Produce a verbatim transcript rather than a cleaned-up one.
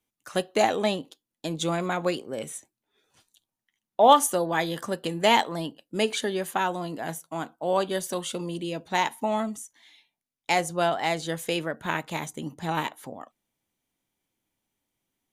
Click that link and join my wait list. Also, while you're clicking that link, make sure you're following us on all your social media platforms, as well as your favorite podcasting platform.